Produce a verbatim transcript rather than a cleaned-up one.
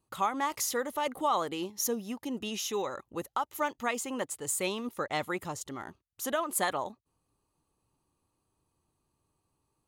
CarMax certified quality so you can be sure with upfront pricing that's the same for every customer. So don't settle.